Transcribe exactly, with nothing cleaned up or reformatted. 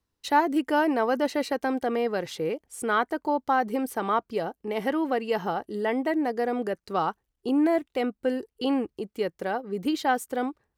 षाधिक नवदशशतं तमे वर्षे स्नातकोपाधिं समाप्य नेहरू वर्यः लण्डन् नगरं गत्वा इन्नर् टेम्पल् इन् इत्यत्र विधिशास्त्रं,